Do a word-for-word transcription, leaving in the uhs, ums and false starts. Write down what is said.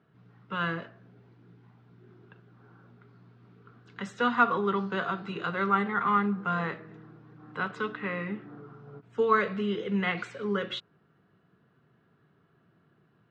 but I still have a little bit of the other liner on, but that's okay. For the next lip shade,